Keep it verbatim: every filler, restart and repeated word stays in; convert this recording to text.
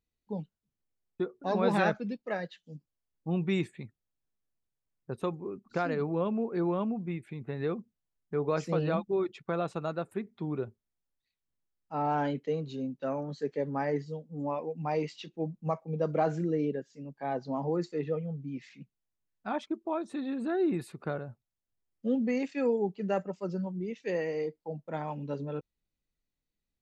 Algo um rápido e prático. Um bife. Eu sou, cara, Sim, eu amo, eu amo bife, entendeu? Eu gosto de fazer sim. algo tipo relacionado à fritura. Ah, entendi. Então você quer mais um, um- algo mais tipo uma comida brasileira, assim, no caso, um arroz, feijão e um bife. Acho que pode se dizer isso, cara. Um bife, o o que dá para fazer no bife é comprar um das melhores.